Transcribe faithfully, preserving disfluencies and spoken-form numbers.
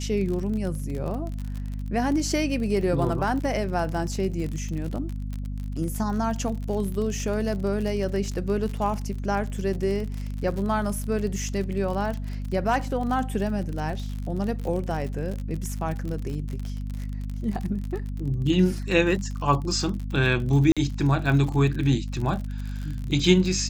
şey yorum yazıyor. Ve hani şey gibi geliyor Doğru. bana, ben de evvelden şey diye düşünüyordum. İnsanlar çok bozdu, şöyle böyle ya da işte böyle tuhaf tipler türedi. Ya bunlar nasıl böyle düşünebiliyorlar? Ya belki de onlar türemediler. Onlar hep oradaydı ve biz farkında değildik. Yani. Benim, evet haklısın. Ee, bu bir ihtimal, hem de kuvvetli bir ihtimal. İkincisi